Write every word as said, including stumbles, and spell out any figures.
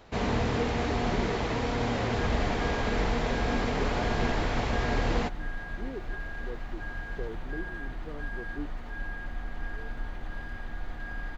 So maybe in terms of this